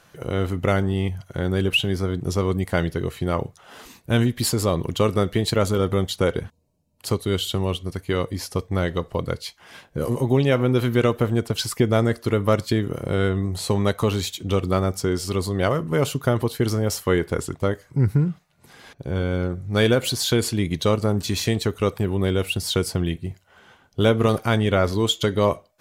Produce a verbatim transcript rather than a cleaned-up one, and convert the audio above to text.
wybrani najlepszymi zawodnikami tego finału. M V P sezonu, Jordan pięć razy, LeBron cztery. Co tu jeszcze można takiego istotnego podać? Ogólnie ja będę wybierał pewnie te wszystkie dane, które bardziej um, są na korzyść Jordana, co jest zrozumiałe, bo ja szukałem potwierdzenia swojej tezy, tak? Mhm. E, najlepszy strzelec ligi. Jordan dziesięciokrotnie był najlepszym strzelcem ligi. LeBron ani razu, z czego